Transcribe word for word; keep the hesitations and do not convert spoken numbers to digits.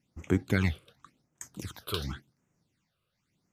Pykkäli. Just så.